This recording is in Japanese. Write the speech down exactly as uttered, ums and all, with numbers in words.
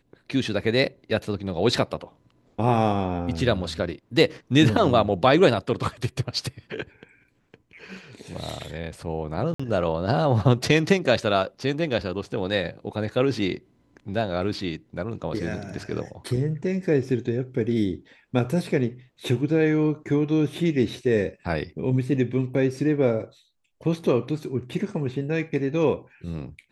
九州だけでやってた時の方が美味しかったと。ああ。一蘭もしかり。で、値段はもう倍ぐらいになっとるとかって言ってまして。まあね、そうなるんだろうな。もうチェーン展開したら、チェーン展開したらどうしてもね、お金かかるし、値段があるし、なるのかもしれないんですけども。チェーン展開するとやっぱり、まあ確かに食材を共同仕入れして、はい、お店で分配すれば、コストは落とす落ちるかもしれないけれど、うん、